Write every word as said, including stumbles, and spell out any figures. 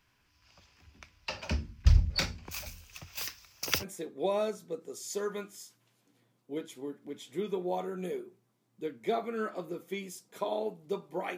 It was, but the servants which were which drew the water knew. The governor of the feast called the bridegroom